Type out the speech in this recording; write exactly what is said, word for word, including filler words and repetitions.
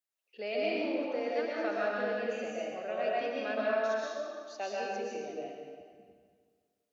Lehenengo urteetan famatu egin zen, horregatik marka asko saldu zituen.